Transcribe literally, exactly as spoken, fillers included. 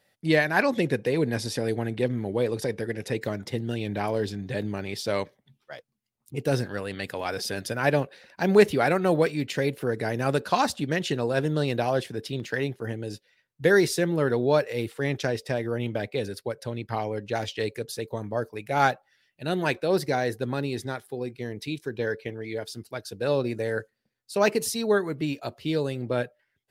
Yeah, and I don't think that they would necessarily want to give him away. It looks like they're going to take on ten million dollars in dead money. So right. It doesn't really make a lot of sense. And I don't, I'm with you. I don't know what you trade for a guy. Now, the cost you mentioned, eleven million dollars for the team trading for him, is very similar to what a franchise tag running back is. It's what Tony Pollard, Josh Jacobs, Saquon Barkley got. And unlike those guys, the money is not fully guaranteed for Derrick Henry. You have some flexibility there. So I could see where it would be appealing, but